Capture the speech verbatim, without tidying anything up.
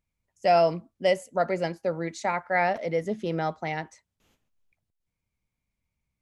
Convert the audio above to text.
So this represents the root chakra. It is a female plant.